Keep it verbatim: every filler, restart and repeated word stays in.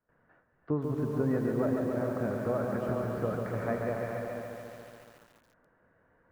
تظبط الدنيا دلوقتي، فاهم؟ ك- سواء كشغل سواء كحاجة.